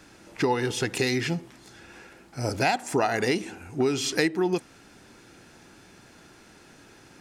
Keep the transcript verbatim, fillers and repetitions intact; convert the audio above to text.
joyous occasion. Uh, that Friday was April the